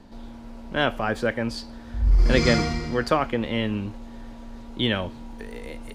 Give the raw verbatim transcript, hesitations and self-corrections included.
Eh, five seconds. And again, we're talking in, you know,